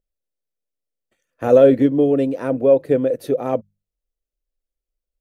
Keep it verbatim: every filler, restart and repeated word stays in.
Hello, good morning, and welcome to our